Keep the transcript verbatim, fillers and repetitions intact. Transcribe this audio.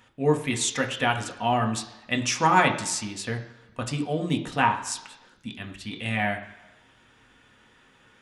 Orpheus stretched out his arms and tried to seize her, but he only clasped the empty air.